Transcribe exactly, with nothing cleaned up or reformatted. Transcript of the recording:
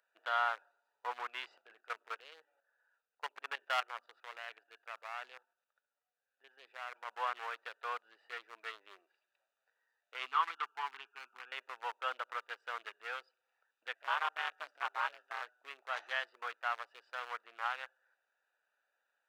da ao munícipe de Camporém, cumprimentar nossos colegas de trabalho, desejar uma boa noite a todos e sejam bem-vindos. Em nome do povo de Camporém, provocando a proteção de Deus, declaro abertos os trabalhos da quinquagésima oitava sessão ordinária